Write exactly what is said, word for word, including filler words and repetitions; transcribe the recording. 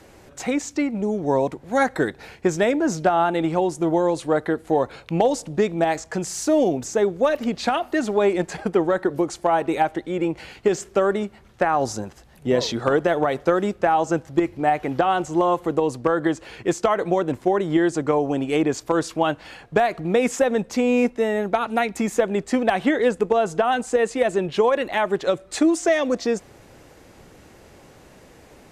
Tasty new world record. His name is Don, and he holds the world's record for most Big Macs consumed. Say what? He chomped his way into the record books Friday after eating his thirty thousandth. Yes, you heard that right, thirty thousandth Big Mac. And Don's love for those burgers, it started more than forty years ago when he ate his first one back May seventeenth in about nineteen seventy-two. Now here is the buzz. Don says he has enjoyed an average of two sandwiches